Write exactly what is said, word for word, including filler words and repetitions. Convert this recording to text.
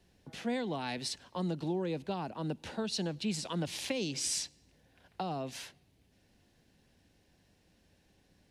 prayer lives on the glory of God, on the person of Jesus, on the face of